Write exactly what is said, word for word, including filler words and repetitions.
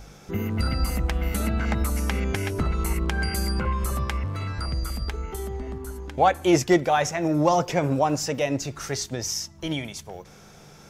What is good, guys, and welcome once again to Christmas in Unisport.